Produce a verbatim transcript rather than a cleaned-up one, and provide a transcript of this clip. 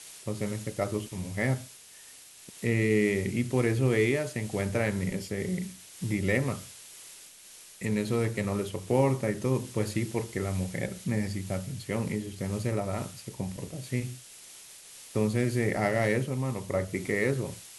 entonces en este caso su mujer. Eh, y por eso ella se encuentra en ese dilema, en eso de que no le soporta y todo. Pues sí, porque la mujer necesita atención y si usted no se la da, se comporta así. Entonces, eh, haga eso, hermano, practique eso.